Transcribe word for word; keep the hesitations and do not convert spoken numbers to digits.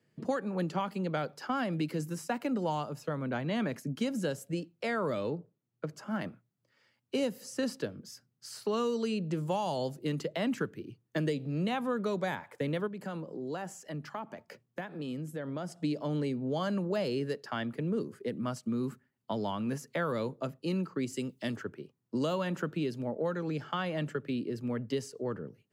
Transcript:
Important when talking about time because the second law of thermodynamics gives us the arrow of time. If systems slowly devolve into entropy and they never go back, they never become less entropic, that means there must be only one way that time can move. It must move along this arrow of increasing entropy. Low entropy is more orderly, high entropy is more disorderly.